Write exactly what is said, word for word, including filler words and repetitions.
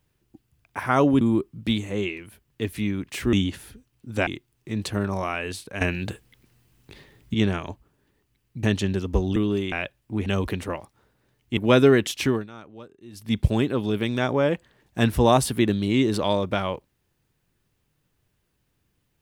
how would you behave if you truly that internalized and, you know, attention to the belief that we have no control? Whether it's true or not, what is the point of living that way? And philosophy to me is all about